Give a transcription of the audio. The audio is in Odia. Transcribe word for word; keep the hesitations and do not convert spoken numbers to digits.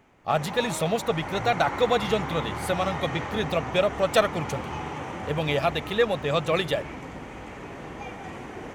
ଆଜିକାଲି ସମସ୍ତ ବିକ୍ରେତା ଡାକବାଜି ଯନ୍ତ୍ରରେ ସେମାନଙ୍କ ବିକ୍ରି ଦ୍ରବ୍ୟର ପ୍ରଚାର କରୁଛନ୍ତି ଏବଂ ଏହା ଦେଖିଲେ ମୋ ଦେହ ଜଳିଯାଏ।